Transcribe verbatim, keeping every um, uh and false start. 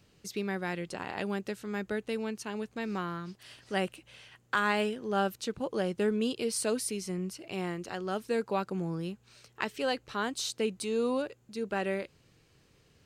Be my ride or die. I went there for my birthday one time with my mom. Like, I love Chipotle. Their meat is so seasoned, and I love their guacamole. I feel like Punch, they do do better